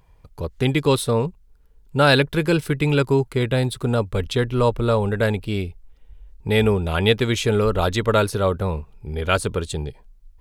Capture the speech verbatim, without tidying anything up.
కొత్తింటి కోసం నా electrical ఫిట్టింగ్లకు కేటాయించుకున్న budget లోపల ఉండడానికి నేను నాణ్యత విషయంలో రాజీ పడాల్సి రావడం నిరాశపరిచింది.